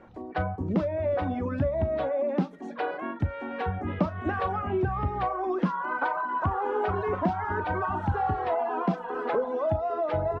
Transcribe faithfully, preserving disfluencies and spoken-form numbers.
when you left. But now I know I only hurt myself. Oh.